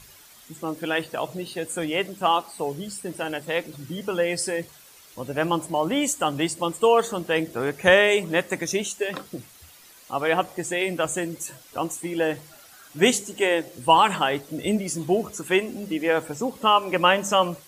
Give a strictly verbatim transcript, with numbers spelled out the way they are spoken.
dass man vielleicht auch nicht jetzt so jeden Tag so liest in seiner täglichen Bibellese. Oder wenn man es mal liest, dann liest man es durch und denkt, okay, nette Geschichte. Aber ihr habt gesehen, da sind ganz viele wichtige Wahrheiten in diesem Buch zu finden, die wir versucht haben, gemeinsam